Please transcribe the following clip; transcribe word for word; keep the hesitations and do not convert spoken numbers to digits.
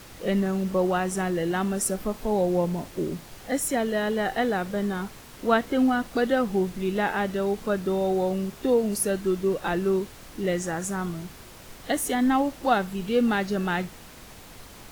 ene ŋu be woazã le lãmesẽfefewɔwɔ me o. Esia le ale elabena woate ŋu akpe ɖe hoʋlila aɖewo ƒe dɔwɔwɔ ŋu to ŋusẽdodo alo le zazã me. Esia na wokpɔa viɖe madzemadze